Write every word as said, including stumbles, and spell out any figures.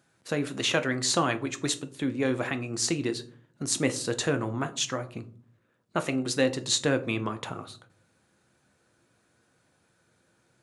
save for the shuddering sigh which whispered through the overhanging cedars and Smith's eternal match-striking. Nothing was there to disturb me in my task.